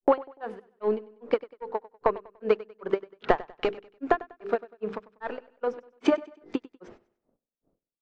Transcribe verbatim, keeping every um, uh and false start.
cuentas de la Unión que tuvo como Comisión de Cordeta, que presentaron que fue para informarle de los beneficiarios